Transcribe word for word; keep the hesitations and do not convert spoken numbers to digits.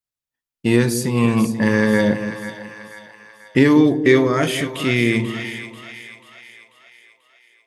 E assim, eh, eu eu acho que